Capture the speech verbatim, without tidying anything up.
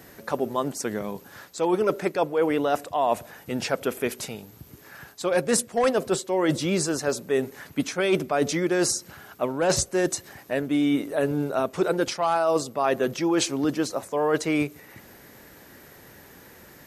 a couple months ago. So we're going to pick up where we left off in chapter fifteen. So at this point of the story, Jesus has been betrayed by Judas, arrested, and be and uh, put under trials by the Jewish religious authority.